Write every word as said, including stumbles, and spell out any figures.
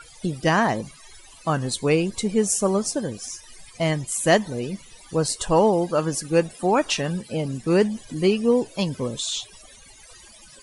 He died on his way to his solicitors, and Sedley was told of his good fortune in good legal English.